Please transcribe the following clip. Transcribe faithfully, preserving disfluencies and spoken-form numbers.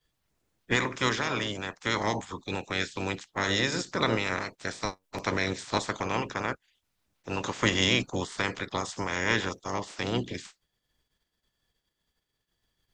Pelo que eu já li, né? Porque é óbvio que eu não conheço muitos países pela minha questão também socioeconômica, né? Eu nunca fui rico, sempre classe média, tal, simples.